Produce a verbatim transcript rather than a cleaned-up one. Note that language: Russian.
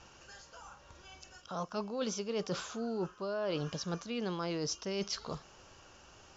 алкоголь сигареты фу парень посмотри на мою эстетику